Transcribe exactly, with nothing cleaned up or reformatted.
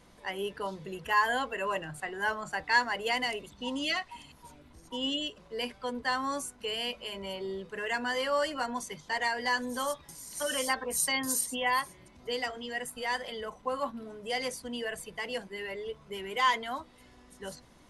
ahí complicado, pero bueno, saludamos acá a Mariana, Virginia, y les contamos que en el programa de hoy vamos a estar hablando sobre la presencia de la universidad en los Juegos Mundiales Universitarios de, de Verano, los